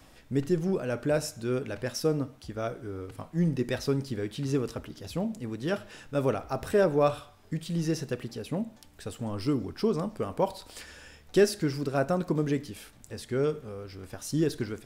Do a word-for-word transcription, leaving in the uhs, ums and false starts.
Mettez-vous à la place de la personne qui va, euh, enfin une des personnes qui va utiliser votre application et vous dire, ben voilà, après avoir utilisé cette application, que ce soit un jeu ou autre chose, hein, peu importe, qu'est-ce que je voudrais atteindre comme objectif? Est-ce que euh, je veux faire ci? Est-ce que je veux faire